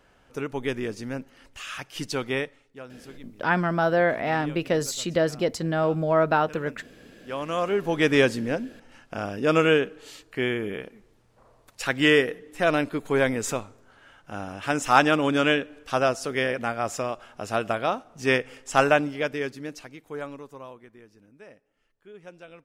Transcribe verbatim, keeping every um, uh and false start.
I'm her mother, and because she does get to know more about the rec- 연어를 보게 되어지면 어, 연어를 그 자기의 태어난 그 고향에서 어, 한 사 년 오 년을 바닷속에 나가서 살다가 이제 산란기가 되어지면 자기 고향으로 돌아오게 되어지는데 그 현장을